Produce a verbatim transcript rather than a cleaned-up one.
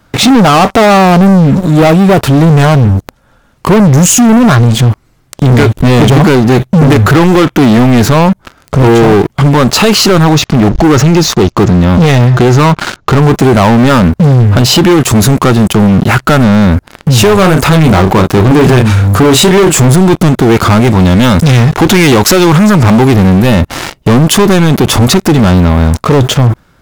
백신이 나왔다는 이야기가 들리면 그건 뉴스는 아니죠. 그러니까, 네, 그러니까 이제 근데 음. 그런 걸 또 이용해서 그렇죠. 또 한번 차익 실현하고 싶은 욕구가 생길 수가 있거든요. 예. 그래서 그런 것들이 나오면 음. 한 십이월 중순까지는 좀 약간은 음. 쉬어가는 타이밍이 나올 것 같아요. 근데 이제 음. 그 십이월 중순부터는 또 왜 강하게 보냐면 예. 보통 이게 역사적으로 항상 반복이 되는데 연초 되면 또 정책들이 많이 나와요. 그렇죠.